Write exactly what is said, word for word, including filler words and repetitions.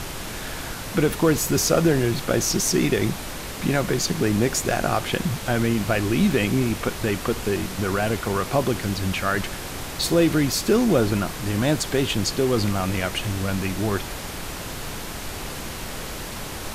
But of course, the Southerners, by seceding, you know, basically nixed that option. I mean, by leaving, he put, they put the, the radical Republicans in charge. Slavery still wasn't, the emancipation still wasn't on the option when the war